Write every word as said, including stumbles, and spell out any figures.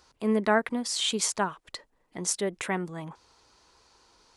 In the darkness, she stopped and stood trembling.